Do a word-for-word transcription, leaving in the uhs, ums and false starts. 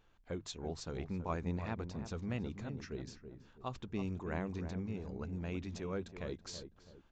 Oats are also eaten by the inhabitants of many countries, after being ground into meal and made into oat cakes.